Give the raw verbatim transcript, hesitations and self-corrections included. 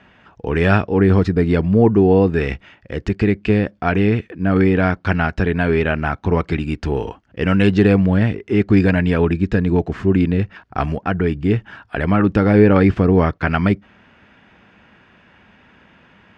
uria urihotithagia mũndũ wothe etikirike ari na wira kana atari na wira na akorwo akirigitwo. Eno nĩ njĩra ĩmwe ĩkũiganania urigitani gũkũ bũrũri-inĩ, amu andũ aingĩ arĩa marutaga wĩra wa ibarũa kana